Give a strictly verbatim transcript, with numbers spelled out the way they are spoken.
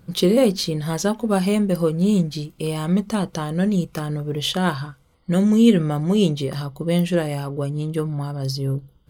Mukiro eki nihaza kubaho embeho nyingi eya mita ataano n'itaano buri shaaha n'omwirima mwingi ahakuba enjura yagwa nyingi omu mwabazyo ogu.